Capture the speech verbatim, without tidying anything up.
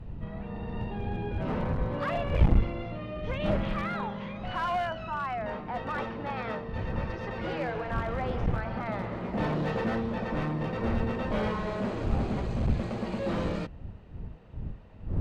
Isaac! Please help! Power of fire at my command. Disappear when I raise my hand.